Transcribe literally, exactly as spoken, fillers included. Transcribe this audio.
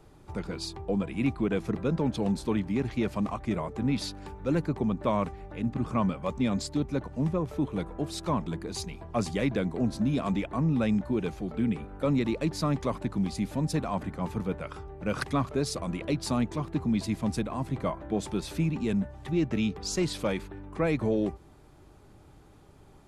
Is. Onder hierdie kode verbind ons ons tot die weergee van akkurate nuus, billike kommentaar en programme wat nie aanstootlik, onwelvoeglik of skadelik is nie. As jy dink ons nie aan die aanlyn kode voldoen nie, kan jy die Uitsaai Klagtekommissie van Suid-Afrika verwittig. Rig klagtes aan die Uitsaai Klagtekommissie van Suid-Afrika, posbus vier een twee drie ses vyf, Craig Hall,